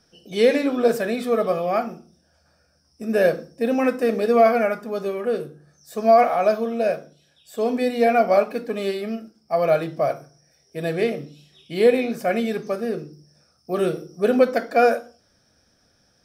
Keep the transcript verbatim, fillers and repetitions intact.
ஏழில் உள்ள சனீஸ்வர பகவான் இந்த திருமணத்தை மெதுவாக நடத்துவதோடு சுமார் அழகுள்ள சோம்பேறியான வாழ்க்கை துணையையும் அவர் அளிப்பார். எனவே ஏழில் சனி இருப்பது ஒரு விரும்பத்தக்க